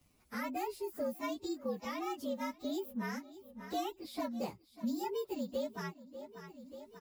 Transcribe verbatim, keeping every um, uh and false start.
આદર્શ સોસાયટી ગોટાળા જેવા કેસમાં કેક શબ્દ નિયમિત રીતે